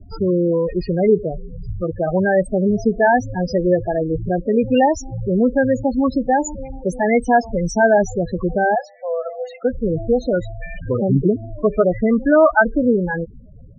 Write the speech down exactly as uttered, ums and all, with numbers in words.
su, y su mérito, porque algunas de estas músicas han servido para ilustrar películas y muchas de estas músicas están hechas, pensadas y ejecutadas por músicos prodigiosos. ¿Por ejemplo? Pues por ejemplo, Arthur Lehman.